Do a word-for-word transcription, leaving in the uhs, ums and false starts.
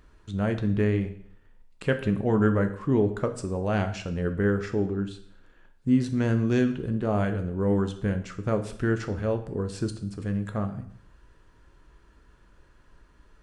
night and day, kept in order by cruel cuts of the lash on their bare shoulders. These men lived and died on the rower's bench without spiritual help or assistance of any kind.